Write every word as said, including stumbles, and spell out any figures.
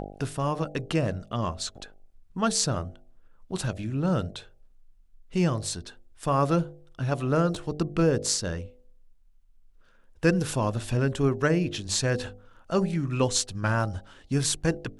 The father again asked, "My son, what have you learnt?" He answered, "Father, I have learnt what the birds say." Then the father fell into a rage and said, "Oh, you lost man, you have spent the